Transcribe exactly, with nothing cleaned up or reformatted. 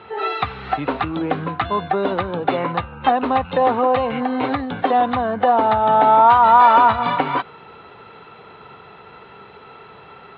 සිතුවෙන් ඔබ ගැන හැමත හොරෙන් සැමදා